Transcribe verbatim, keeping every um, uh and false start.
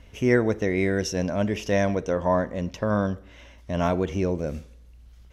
hear with their ears and understand with their heart and turn, and I would heal them.